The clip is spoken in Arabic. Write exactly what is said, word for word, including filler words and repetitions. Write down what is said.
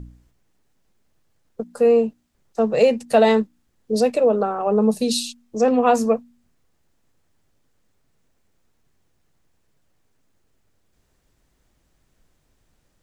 اوكي. طب ايه الكلام؟ مذاكر ولا ولا مفيش زي المحاسبة؟